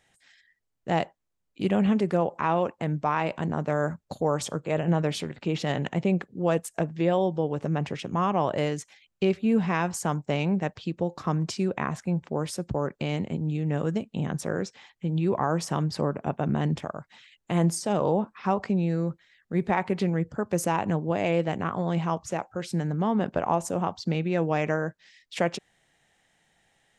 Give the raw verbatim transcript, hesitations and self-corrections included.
that you don't have to go out and buy another course or get another certification. I think what's available with a mentorship model is if you have something that people come to asking for support in and you know the answers, then you are some sort of a mentor. And so how can you repackage and repurpose that in a way that not only helps that person in the moment, but also helps maybe a wider stretch